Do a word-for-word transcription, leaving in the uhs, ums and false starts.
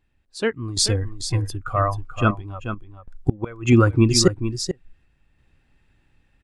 Certainly, sir, Certainly, sir, answered Carl, answered Carl jumping up. Jumping up. Well, where would you like me to sit? Like me to sit?